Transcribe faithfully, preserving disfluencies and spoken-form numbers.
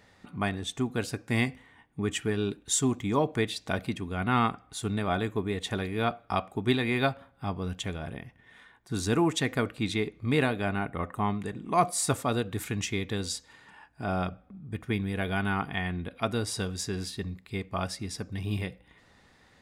Minus two कर सकते हैं, which will suit your pitch, ताकि जो गाना सुनने वाले को भी अच्छा लगेगा, आपको भी लगेगा आप बहुत अच्छा गा रहे हैं। तो ज़रूर चेकआउट कीजिए मेरा गाना dot com. There lots of other differentiators between मेरा गाना एंड अदर सर्विसेज जिनके पास ये सब नहीं है।